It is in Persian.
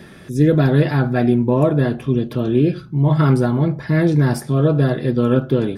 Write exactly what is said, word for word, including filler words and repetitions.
زیرا برای اولین بار در طول تاریخ ما همزمان پنج نسل‌ها را در ادارات داریم.